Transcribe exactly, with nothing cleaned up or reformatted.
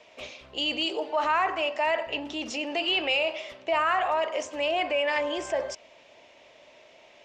ईदी उपहार देकर इनकी जिंदगी में प्यार और स्नेह देना ही सच